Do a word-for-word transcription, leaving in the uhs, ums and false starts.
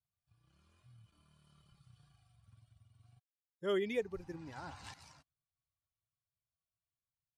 யோ indicator போட்டு திரும்பியா?